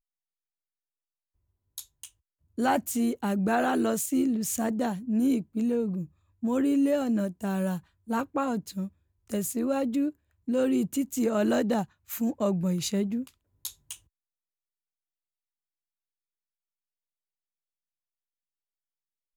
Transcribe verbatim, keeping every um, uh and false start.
Láti Àgbárá lọ sí Lùsádà ní ìpínlẹ̀ Ògùn, mórí lé ọ̀nà tààrà lápá ọ̀tún, tẹ̀síwájú lórí títí ọlọ́dà fún ọgbọ̀n ìṣẹ́jú.